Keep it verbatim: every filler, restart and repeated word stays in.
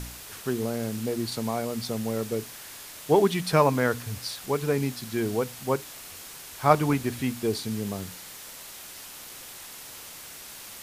free land, maybe some island somewhere. But what would you tell Americans? What do they need to do? What, what, how do we defeat this in your mind?